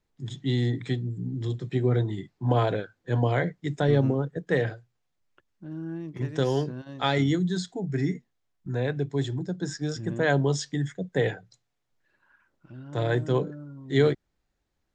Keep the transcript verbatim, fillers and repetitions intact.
E, que, do Tupi-Guarani. Mara é mar e Uhum. Tayamã é terra. Ah, Então, aí interessante. eu descobri, né, depois de muita pesquisa, que Uhum. Tayamã significa terra, tá? Então, Ah, eu,